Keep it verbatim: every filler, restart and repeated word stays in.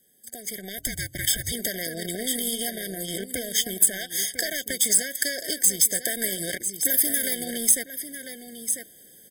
Confirmată de președintele Uniunii, Emanuel Ploșnița, care a precizat că există temeiuri. La finele lunii se